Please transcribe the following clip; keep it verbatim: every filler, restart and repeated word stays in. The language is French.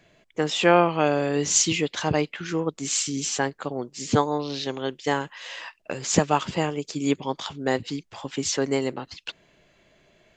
Bien sûr, euh, si je travaille toujours d'ici cinq ans ou dix ans, j'aimerais bien euh, savoir faire l'équilibre entre ma vie professionnelle et ma vie